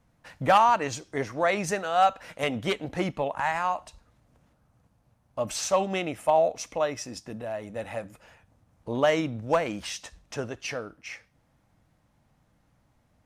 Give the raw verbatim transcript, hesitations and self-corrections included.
God is, is raising up and getting people out of so many false places today that have laid waste to the church.